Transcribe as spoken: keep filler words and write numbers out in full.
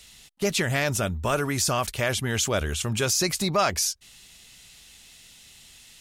Get your hands on buttery soft cashmere sweaters from just sixty bucks.